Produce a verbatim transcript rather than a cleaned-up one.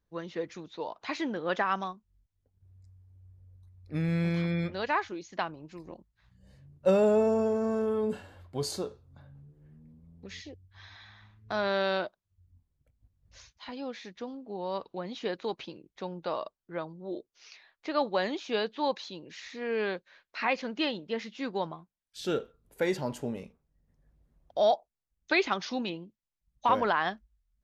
文学著作，它是哪吒吗？嗯，哪吒属于四大名著中。嗯，不是。不是。呃，他又是中国文学作品中的人物。这个文学作品是拍成电影电视剧过吗？是非常出名。哦，非常出名。花木兰。